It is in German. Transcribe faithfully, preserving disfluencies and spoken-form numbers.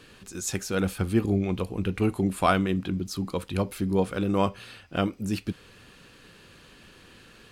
sexueller Verwirrung und auch Unterdrückung, vor allem eben in Bezug auf die Hauptfigur, auf Eleanor, ähm, sich be-